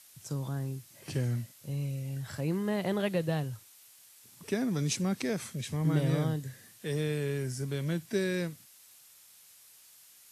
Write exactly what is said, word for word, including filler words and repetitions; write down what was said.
צהריים. כן. חיים אין רגע דל. כן, אבל נשמע כיף, נשמע מעניין. מאוד. זה באמת...